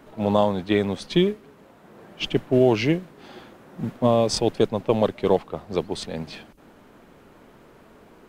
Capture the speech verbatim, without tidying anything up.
комунални дейности ще положи а, съответната маркировка за бус ленти.